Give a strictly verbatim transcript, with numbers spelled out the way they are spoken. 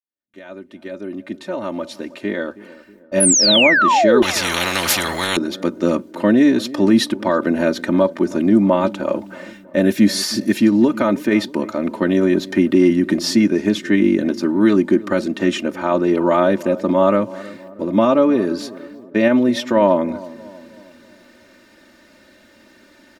gathered together, and you could tell how much they care. And and I wanted to share with you, I don't know if you're aware of this, but the Cornelius Police Department has come up with a new motto. And if you if you look on Facebook on Cornelius P D, you can see the history, and it's a really good presentation of how they arrived at the motto. Well, the motto is family strong,